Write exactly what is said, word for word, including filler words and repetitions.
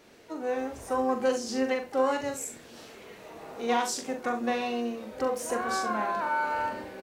Sou uma das diretoras e acho que também todos se apaixonaram.